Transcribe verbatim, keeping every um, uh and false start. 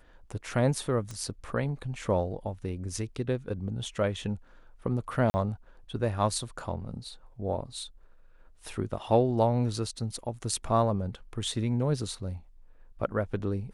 the transfer of the supreme control of the executive administration from the Crown to the House of Commons was, through the whole long existence of this Parliament, proceeding noiselessly, but rapidly